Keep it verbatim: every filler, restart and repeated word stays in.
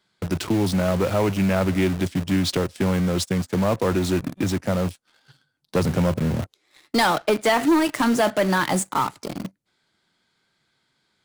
the tools now, but how would you navigate it if you do start feeling those things come up, or does it, is it kind of, doesn't come up anymore? No, it definitely comes up, but not as often.